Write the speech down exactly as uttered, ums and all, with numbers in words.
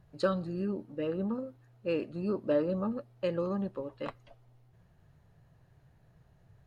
John Drew Barrymore e Drew Barrymore è loro nipote.